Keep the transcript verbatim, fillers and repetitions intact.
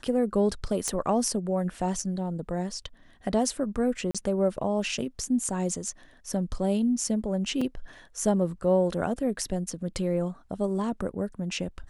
Circular gold plates were also worn fastened on the breast, and as for brooches, they were of all shapes and sizes, some plain, simple, and cheap, some of gold or other expensive material, of elaborate workmanship.